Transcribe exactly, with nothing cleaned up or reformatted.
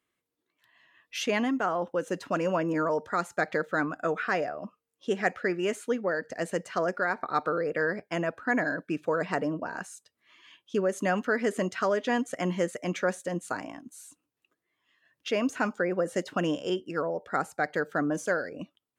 Shannon Bell was a twenty-one-year-old prospector from Ohio. He had previously worked as a telegraph operator and a printer before heading west. He was known for his intelligence and his interest in science. James Humphrey was a twenty-eight-year-old prospector from Missouri.